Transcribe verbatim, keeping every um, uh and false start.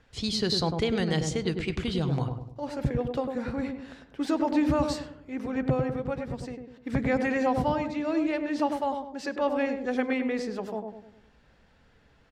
Fille se sentait menacée depuis plusieurs mois. Oh, ça fait longtemps que, oui, tout ça pour divorce. Il voulait pas, il veut pas divorcer. Il veut garder les enfants, il dit, oh, il aime les enfants. Mais c'est pas vrai, il n'a jamais aimé ses enfants.